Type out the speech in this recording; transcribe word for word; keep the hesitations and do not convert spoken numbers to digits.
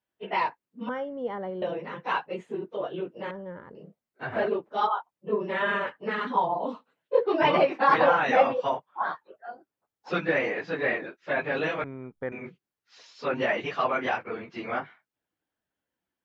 แบบไม่มีอะไรเลยนะ กะไปซื้อตั๋วหลุดหน้างาน สอะฮะ รุปก็ดูหน้า หน้าหอ ไม่ได้เข้า ไม่ได้เไหมร่อ? มี เขา ฝาก เออ ส่วนใหญ่ ส่วนใหญ่ แฟน Taylor มันเป็น ส่วนใหญ่ที่เขาแบบอยากดูจริง ๆ เปล่า?